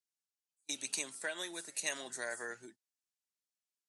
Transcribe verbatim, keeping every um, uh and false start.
He became friendly with a camel driver who